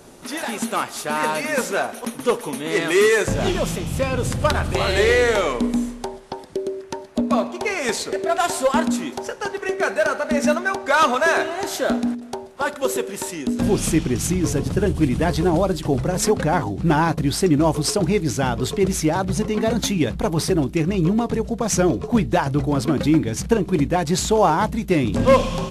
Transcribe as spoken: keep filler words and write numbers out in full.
Aqui estão as chaves. Beleza. Documentos. Beleza. E meus sinceros parabéns. Valeu. Opa, o que, que é isso? É pra dar sorte. Você tá de brincadeira, tá vencendo meu carro, né? Deixa. Vai que você precisa. Você precisa de tranquilidade na hora de comprar seu carro. Na Atrio, seminovos são revisados, periciados e tem garantia, para você não ter nenhuma preocupação. Cuidado com as mandingas. Tranquilidade só a Atrio tem. Oh.